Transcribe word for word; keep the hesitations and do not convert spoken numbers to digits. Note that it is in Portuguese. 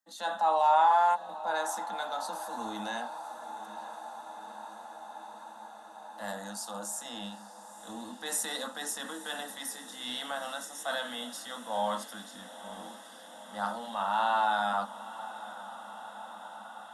Já tá lá, parece que o negócio flui, né? É, eu sou assim. Eu percebo, eu percebo os benefícios de ir, mas não necessariamente eu gosto de, tipo, me arrumar.